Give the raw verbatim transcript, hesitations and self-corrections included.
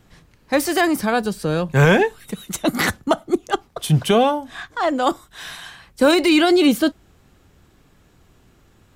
헬스장이 사라졌어요. 에? 잠깐만요. 진짜? 아, 너 저희도 이런 일이 있었.